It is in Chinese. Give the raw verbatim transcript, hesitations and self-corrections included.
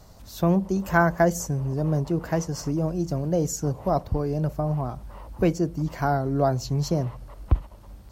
从笛卡开始，人们就开始使用一种类似画椭圆的方法绘制笛卡尔卵形线。